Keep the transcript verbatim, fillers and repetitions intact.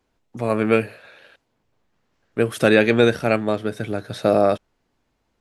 Bueno, a mí me, me gustaría que me dejaran más veces la casa.